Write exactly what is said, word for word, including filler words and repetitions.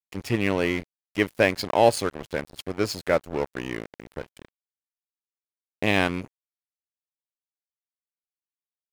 continually give thanks in all circumstances, for this is God's will for you in Christ Jesus. And